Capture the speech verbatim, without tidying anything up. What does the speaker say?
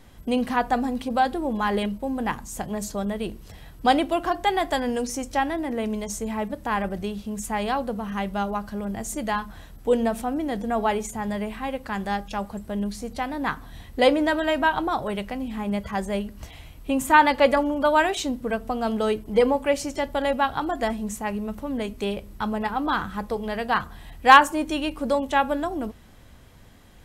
निंखा तमहनखिबा अदुबु मालेम पुमना सकना सोनरी मणिपुर खक्ता नतन नुंगसी चानन लेमिनसी हाइबा तारबदी हिंसा यावदबा हाइबा वाखलोन असिदा पुन्ना फमिनदुना वारी सानरे हाइरकांदा चौखटपा नुंगसी चानना लेमिनबा लेबा अमा ओइरकनी हाइना थाजै हिंसाना कैदौनुंगदा वारसिन पुरकपा ngamloi डेमोक्रेसी चटपा लेबाक अमदा हिंसागी मफम लेते अमना अमा हातोकनरगा राजनीतिगी खुदोंग चाबा लौना